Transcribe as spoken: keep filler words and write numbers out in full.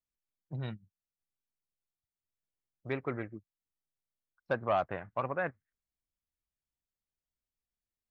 हम्म। बिल्कुल बिल्कुल। सच बात है। और पता है,